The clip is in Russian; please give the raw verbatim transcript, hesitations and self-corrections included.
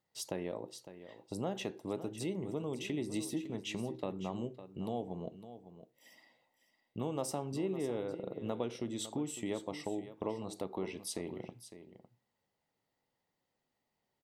стояла. Значит, в этот день вы научились действительно чему-то одному новому. Ну, на самом деле, на большую дискуссию я пошел ровно с такой же целью.